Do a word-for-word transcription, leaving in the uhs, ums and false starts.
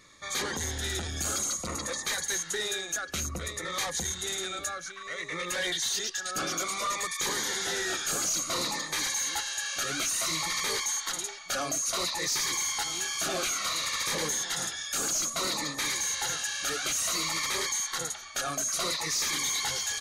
That's got that bean, and the law she in, and the lady shit, and the mama twerking it. Let me see you look, don't twerk that shit. Twerk, twerk, what you working with? Let me see you look, don't twerk that shit.